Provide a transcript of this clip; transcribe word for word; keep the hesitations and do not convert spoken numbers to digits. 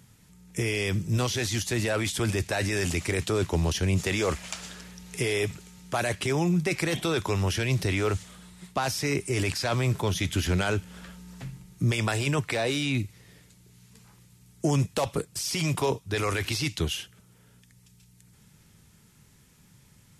Eh, no sé si usted ya ha visto el detalle del decreto de conmoción interior. Eh, para que un decreto de conmoción interior pase el examen constitucional, me imagino que hay un top cinco de los requisitos.